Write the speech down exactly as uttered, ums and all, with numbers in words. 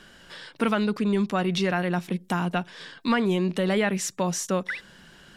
provando quindi un po' a rigirare la frittata. Ma niente, lei ha risposto: